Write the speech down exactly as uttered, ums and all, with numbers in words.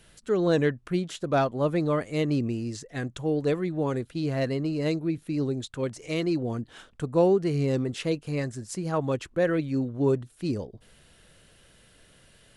Pastor Leonard preached about loving our enemies and told everyone if he had any angry feelings towards anyone to go to him and shake hands and see how much better you would feel.